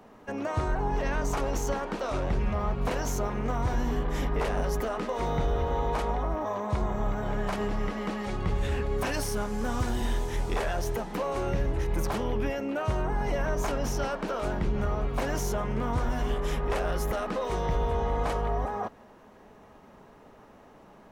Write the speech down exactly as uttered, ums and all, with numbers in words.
Я высотой, но ты со мной, я с тобой. Ты со мной, я с тобой. Ты с глубиной, я с высотой, но ты со мной, я с тобой.